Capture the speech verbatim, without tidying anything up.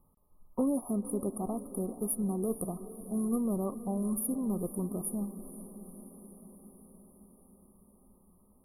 Un ejemplo de carácter es una letra, un número o un signo de puntuación.